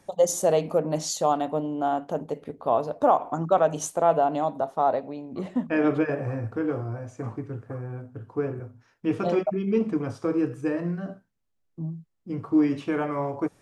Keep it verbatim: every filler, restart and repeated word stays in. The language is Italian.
ad essere in connessione con eh, tante più cose, però ancora di strada ne ho da fare, quindi. Eh vabbè, eh, quello, eh, siamo qui per, per quello. Mi hai fatto venire in mente una storia zen Mm. in cui c'erano questi